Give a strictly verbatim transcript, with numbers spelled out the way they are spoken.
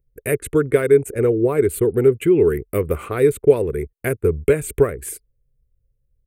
expert guidance, and a wide assortment of jewelry of the highest quality at the best price.